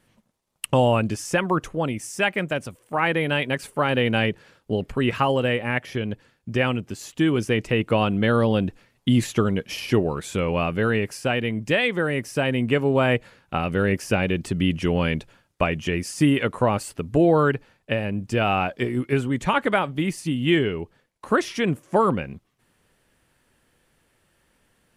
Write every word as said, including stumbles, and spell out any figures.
on December twenty-second. That's a Friday night. Next Friday night, a little pre-holiday action down at the Stew as they take on Maryland Eastern Shore. So uh, very exciting day, very exciting giveaway. Uh, very excited to be joined by J C across the board. And uh, as we talk about V C U, Christian Furman